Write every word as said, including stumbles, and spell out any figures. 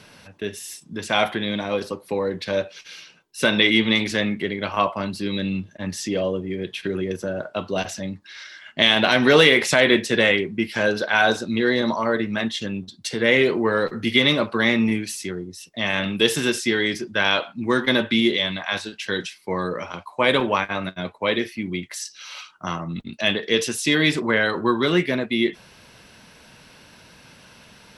this this afternoon. I always look forward to Sunday evenings and getting to hop on Zoom and, and see all of you. It truly is a, a blessing. And I'm really excited today because, as Miriam already mentioned, today we're beginning a brand new series. And this is a series that we're going to be in as a church for uh, quite a while now, quite a few weeks. Um, and it's a series where we're really going to be